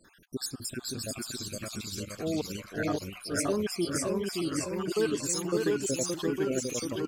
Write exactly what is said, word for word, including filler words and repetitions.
all of it, all of it, as long as he, as long as he, as long as he, as long as he,